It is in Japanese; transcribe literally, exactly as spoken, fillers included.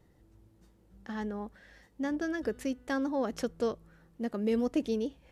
あのなんとなくツイッターの方はちょっとなんかメモ的に